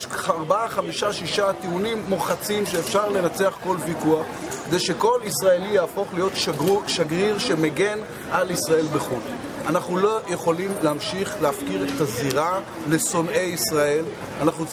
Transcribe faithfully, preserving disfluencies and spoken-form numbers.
ארבעה, חמישה, שישה טיעונים מוחצים שאפשר לנצח כל ויכוח, כדי שכל ישראלי יהפוך להיות שגריר, שגריר שמגן על ישראל בחו"ל. אנחנו לא יכולים להמשיך להפקיר את הזירה לשונאי ישראל. אנחנו